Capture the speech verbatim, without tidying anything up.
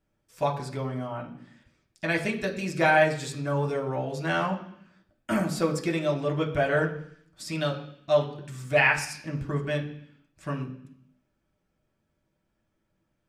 fuck is going on? And I think that these guys just know their roles now. So it's getting a little bit better. I've seen a, a vast improvement from